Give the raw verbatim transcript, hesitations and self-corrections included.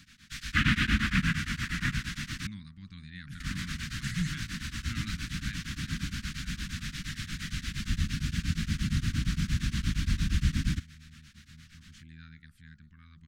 No, tampoco te lo diría, pero no lo has dicho. Pero lo has dicho, ¿eh? La posibilidad de que a final de temporada pues